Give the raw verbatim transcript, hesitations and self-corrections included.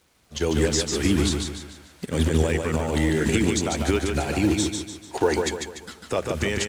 Joe Yesco, he was, you know, he's been laboring all year, and he was not good tonight. He was great. Thought the bench